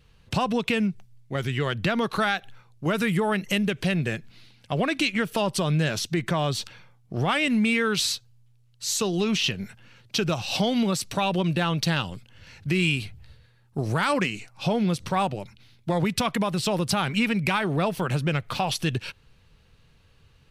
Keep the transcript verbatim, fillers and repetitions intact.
Republican, whether you're a Democrat, whether you're an independent, I want to get your thoughts on this, because Ryan Mears' solution to the homeless problem downtown, the rowdy homeless problem, where we talk about this all the time. Even Guy Relford has been accosted